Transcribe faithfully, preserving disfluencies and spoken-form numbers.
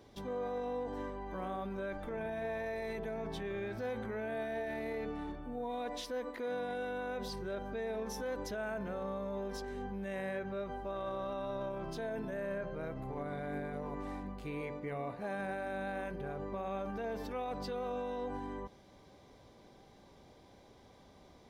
From the cradle to the grave, watch the curves, the fields, the tunnels, never falter, never quail. Keep your hand upon the throttle.